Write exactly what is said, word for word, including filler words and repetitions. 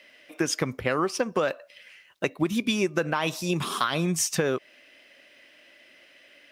this comparison, but like, would he be the Nyheim Hines to